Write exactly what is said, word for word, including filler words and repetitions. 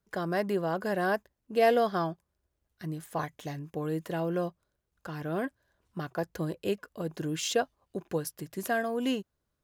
रिकाम्या दिवाघरांत गेलों हांव आनी फाटल्यान पळयत रावलों कारण म्हाका थंय एक अदृश्य उपस्थिती जाणवली.